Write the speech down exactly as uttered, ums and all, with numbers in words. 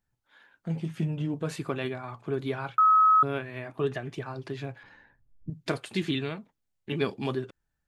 Anche il film di Upa si collega a quello di Ark e a quello di Anti-Alt, cioè tra tutti i film, il mio mode